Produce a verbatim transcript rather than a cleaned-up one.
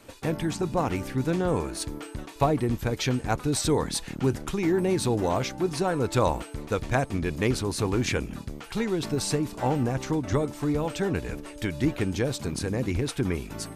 enters the body through the nose. Fight infection at the source with Xlear Nasal Wash with xylitol, the patented nasal solution. Xlear is the safe, all-natural, drug-free alternative to decongestants and antihistamines.